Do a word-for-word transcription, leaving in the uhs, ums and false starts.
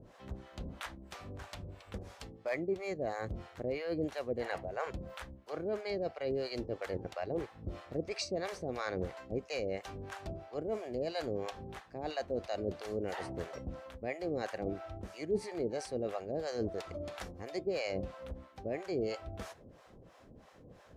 బండి మీద ప్రయోగించబడిన బలం, గుర్రం మీద ప్రయోగించబడిన బలం ప్రతిక్షణం సమానమే. అయితే గుర్రం నేలను కాళ్ళతో తన్నుతూ నడుస్తుంది, బండి మాత్రం ఇరుసు మీద సులభంగా కదులుతుంది. అందుకే బండి